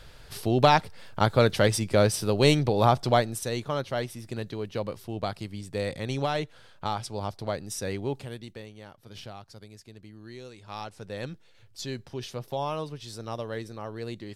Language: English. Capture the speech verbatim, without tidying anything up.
fullback. Uh, Connor Tracy goes to the wing, but we'll have to wait and see. Connor Tracy's going to do a job at fullback if he's there anyway, uh, so we'll have to wait and see. Will Kennedy being out for the Sharks, I think it's going to be really hard for them to push for finals, which is another reason I really do